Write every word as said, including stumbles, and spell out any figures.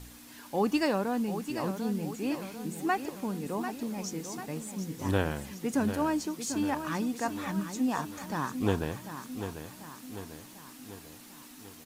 어디가 열었는지, 어디가 어디 있는지 스마트폰으로 확인하실 수가 있습니다. 네. 근데 전종환 씨 혹시 네. 아이가 밤중에 아프다. 네네. 네네. 네네.